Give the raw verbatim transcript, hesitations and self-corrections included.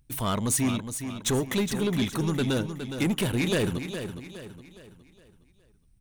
ഫാർമസിയിൽ ചോക്ലേറ്റുകളും വിൽക്കുന്നുണ്ടെന്ന് എനിക്കറിയില്ലായിരുന്നു.